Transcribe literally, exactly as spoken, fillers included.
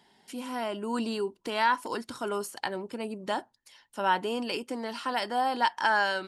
فيها لولي وبتاع، فقُلت خلاص أنا ممكن أجيب ده، فبعدين لقيت إن الحلق ده لأ،